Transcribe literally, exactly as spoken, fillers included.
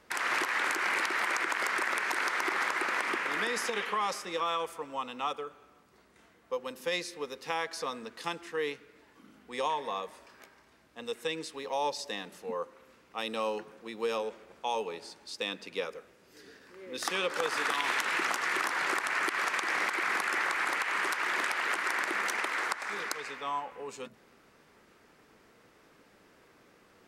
We may sit across the aisle from one another, but when faced with attacks on the country we all love and the things we all stand for, I know we will always stand together. Monsieur le Président, Monsieur le Président, aujourd'hui,